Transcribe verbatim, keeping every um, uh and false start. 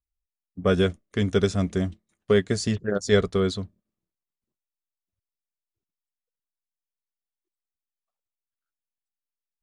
Vaya, qué interesante. Puede que sí sea cierto eso.